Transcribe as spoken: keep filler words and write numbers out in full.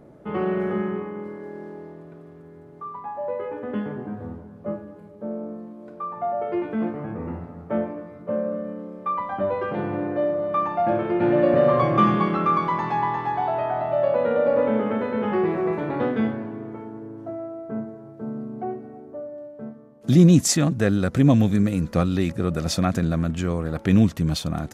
L'inizio del primo movimento allegro della sonata in La maggiore, la penultima sonata